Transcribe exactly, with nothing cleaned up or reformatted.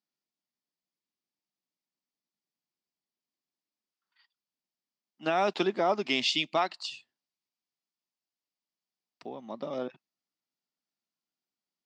Não, eu tô ligado, Genshin Impact. Pô, é mó da hora.